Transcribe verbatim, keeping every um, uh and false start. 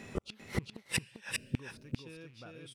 گفته که برای